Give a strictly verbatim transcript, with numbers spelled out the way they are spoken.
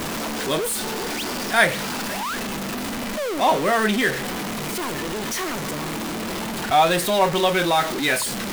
Whoops. Hey. Oh, we're already here. Uh, they stole our beloved lock. Yes.